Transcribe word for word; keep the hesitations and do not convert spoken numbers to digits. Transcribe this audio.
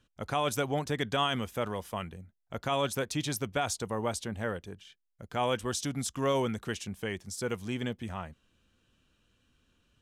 A college that won't take a dime of federal funding. A college that teaches the best of our Western heritage. A college where students grow in the Christian faith instead of leaving it behind.